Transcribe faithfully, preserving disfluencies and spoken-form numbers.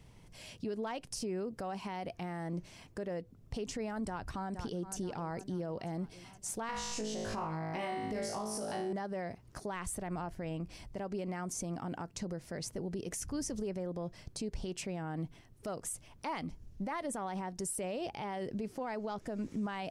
you would like to, go ahead and go to patreon dot com, P A T R E O N, slash Trisha Carr. And there's also another class that I'm offering that I'll be announcing on October first that will be exclusively available to Patreon folks. And that is all I have to say uh, before I welcome my